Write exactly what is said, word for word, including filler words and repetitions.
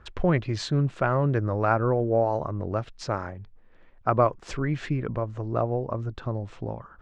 Its point he soon found in the lateral wall on the left side, about three feet above the level of the tunnel floor.